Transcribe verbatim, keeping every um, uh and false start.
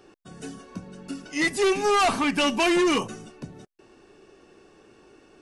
Иди нахуй, долбоёб!